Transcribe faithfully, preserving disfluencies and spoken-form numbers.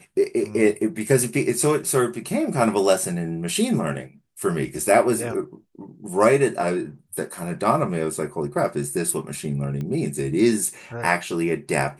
it, Mm, it, it because it, be, it so it sort of became kind of a lesson in machine learning for me because that was yeah. uh, right at I, that kind of dawned on me. I was like, holy crap, is this what machine learning means? It is Right. actually adaptive